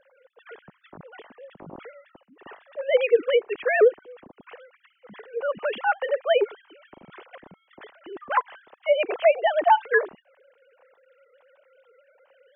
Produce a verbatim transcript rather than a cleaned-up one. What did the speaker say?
And then you can place the truth. We'll push off into place. And you can train down the dumpsters.